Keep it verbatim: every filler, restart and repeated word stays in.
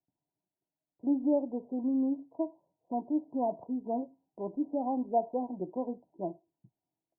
Plusieurs de ses ministres sont aussi en prison pour différentes affaires de corruption.